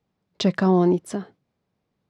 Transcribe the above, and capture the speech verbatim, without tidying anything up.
Čekaonica.